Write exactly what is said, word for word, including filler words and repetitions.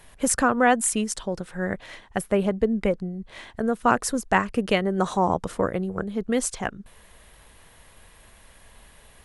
His comrades seized hold of her as they had been bidden, and the fox was back again in the hall before anyone had missed him.